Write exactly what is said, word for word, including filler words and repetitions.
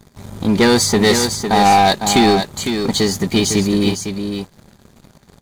and goes to this uh, tube, which is the P C B.